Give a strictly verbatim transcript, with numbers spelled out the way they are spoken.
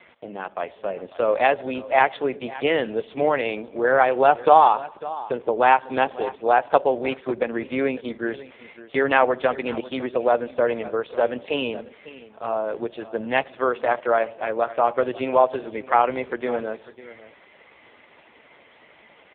and not by sight. And so as we actually begin this morning where I left off since the last message, the last couple of weeks we've been reviewing Hebrews. Here now we're jumping into Hebrews eleven, starting in verse seventeen, uh, which is the next verse after I, I left off. Brother Gene Walters would be proud of me for doing this.